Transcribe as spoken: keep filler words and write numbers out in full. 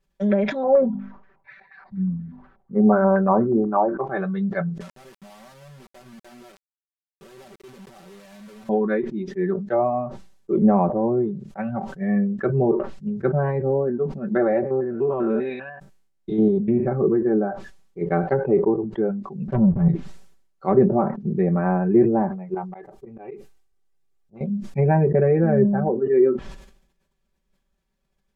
đấy thôi. Ừm, nhưng mà nói gì nói có phải là mình cầm hồ đấy thì sử dụng cho tụi nhỏ thôi, đang học ờ, cấp một, cấp hai thôi, lúc mà bé bé thôi, lúc mà lớn lên á thì như xã hội bây giờ là kể cả các thầy cô trong trường cũng cần phải có điện thoại để mà liên lạc này, làm bài tập trên đấy. Đấy. Thành ra thì cái đấy là xã hội bây giờ yêu